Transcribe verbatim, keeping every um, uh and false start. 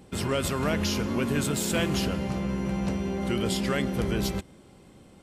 His resurrection with his ascension through the strength of his